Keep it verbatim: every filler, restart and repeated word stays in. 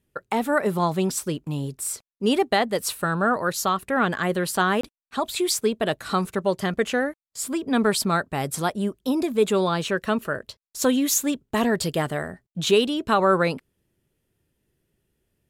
for ever-evolving sleep needs. Need a bed that's firmer or softer on either side? Helps you sleep at a comfortable temperature? Sleep Number smart beds let you individualize your comfort, so you sleep better together. J D Power rank